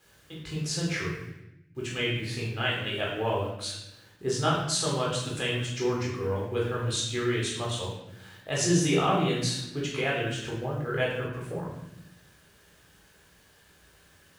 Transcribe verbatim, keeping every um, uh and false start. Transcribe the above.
eighteenth century, which may be seen nightly at Wallack's, is not so much the famous Georgia girl with her mysterious muscle, as is the audience which gathers to wonder at her perform.